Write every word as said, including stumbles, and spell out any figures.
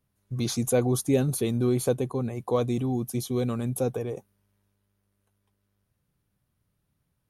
Bizitza guztian zaindua izateko nahikoa diru utzi zuen honentzat ere.